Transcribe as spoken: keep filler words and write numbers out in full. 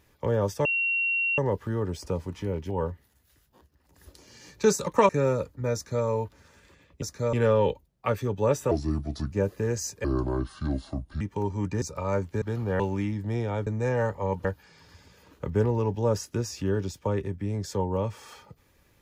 Oh yeah, I was talking about pre-order stuff, which yeah, more. Just across uh, Mezco, Mezco, you know, I feel blessed that I was able to get this, and I feel for people who did. I've been there. Believe me, I've been there. Oh, I've been a little blessed this year, despite it being so rough.